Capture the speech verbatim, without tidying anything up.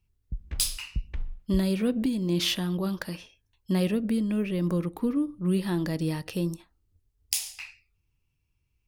Nairobi neshangwa nkahi? Nairobi n'orurembo rukuru rw'ihanga rya Kenya.